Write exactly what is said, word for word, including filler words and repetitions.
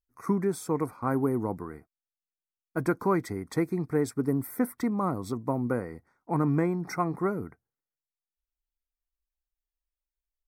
crudest sort of highway robbery. A dacoity taking place within fifty miles of Bombay on a main trunk road.